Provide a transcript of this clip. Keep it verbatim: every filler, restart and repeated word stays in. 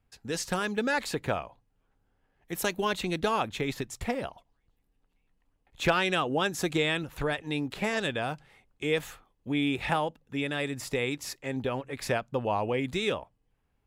this time to Mexico. It's like watching a dog chase its tail. China once again threatening Canada if we help the United States and don't accept the Huawei deal.